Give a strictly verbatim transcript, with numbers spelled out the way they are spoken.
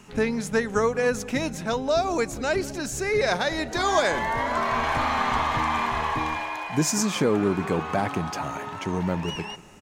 things they wrote as kids. Hello, it's nice to see you. How you doing? This is a show where we go back in time to remember the